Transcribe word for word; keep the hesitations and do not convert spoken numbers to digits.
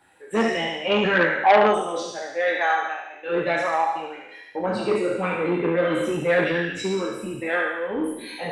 resentment, anger, all those emotions that are very valid that I know you guys are all feeling. But once you get to the point where you can really see their journey too and see their wounds and